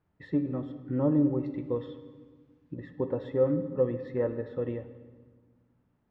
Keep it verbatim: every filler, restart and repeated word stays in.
Signos no lingüísticos: Diputación Provincial de Soria.